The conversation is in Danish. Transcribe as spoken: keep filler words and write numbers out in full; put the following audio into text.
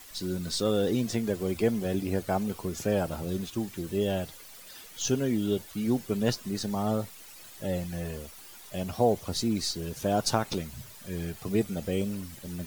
tiderne, så er en ting, der går igennem alle de her gamle koryfærer, der har været inde i studiet, det er, at sønderjyder, de jubler næsten lige så meget af en, øh, af en hård, præcis øh, færre tackling øh, på midten af banen, end man